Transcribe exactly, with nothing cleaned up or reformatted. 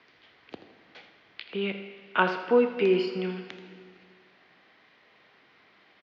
а спой песню